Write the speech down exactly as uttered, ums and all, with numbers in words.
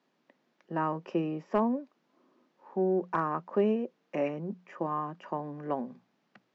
Lau Kay Song Hoo Ah Kay and Chua Chong Long